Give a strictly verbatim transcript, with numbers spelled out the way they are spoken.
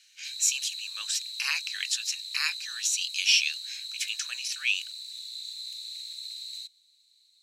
seems to be most accurate. So it's an accuracy issue between twenty-three